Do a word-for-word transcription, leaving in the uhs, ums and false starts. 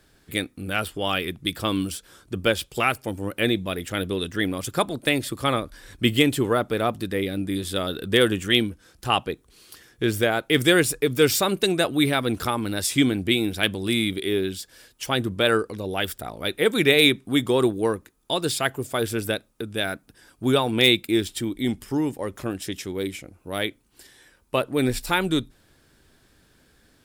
And that's why it becomes the best platform for anybody trying to build a dream. Now, it's a couple of things to kind of begin to wrap it up today on this uh, Dare to Dream topic. Is that if there's if there's something that we have in common as human beings, I believe, is trying to better the lifestyle, right? Every day we go to work, all the sacrifices that that we all make is to improve our current situation, right? But when it's time to